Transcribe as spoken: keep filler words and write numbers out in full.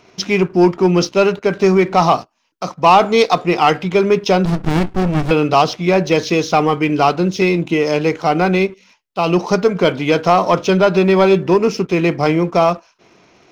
की रिपोर्ट को मुस्तरद करते हुए कहा, अखबार ने अपने आर्टिकल में चंद हक़ाइक़ को नजरअंदाज किया, जैसे उसामा बिन लादेन से इनके अहले खाना ने ताल्लुक खत्म कर दिया था और चंदा देने वाले दोनों सुतेले भाइयों का